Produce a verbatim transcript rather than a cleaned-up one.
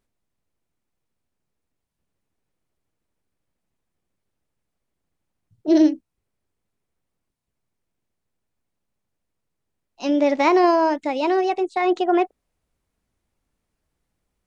En verdad no, todavía no había pensado en qué comer.